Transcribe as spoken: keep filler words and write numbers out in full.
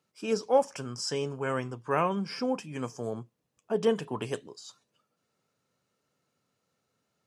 He is often seen wearing the brown short uniform identical to Hitler's.